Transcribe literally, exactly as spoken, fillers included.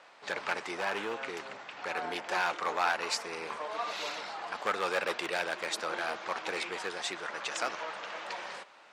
Interpartidario que permita aprobar este acuerdo de retirada que hasta ahora por tres veces ha sido rechazado.